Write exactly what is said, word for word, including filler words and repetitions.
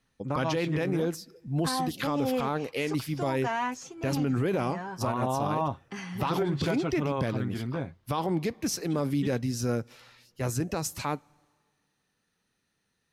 Bei Jayden Daniels musst du dich gerade fragen, ähnlich wie bei Desmond Ridder seinerzeit, ah, warum bringt er die Bälle nicht? Warum gibt es immer wieder diese, ja, sind das tat